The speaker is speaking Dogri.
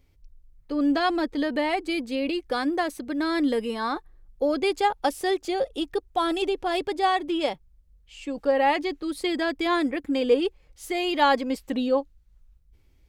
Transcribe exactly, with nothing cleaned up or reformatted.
तुं'दा मतलब ऐ जे जेह्ड़ी कंध अस बनान लगे आं ओह्दे चा असल च इक पानी दी पाइप जा'रदी ऐ? शुकर ऐ जे तुस एह्दा ध्यान रक्खने लेई स्हेई राजमिस्त्री ओ।